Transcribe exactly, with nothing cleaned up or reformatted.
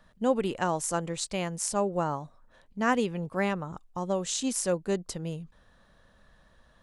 Nobody else understands so well, not even Grandma, although she's so good to me.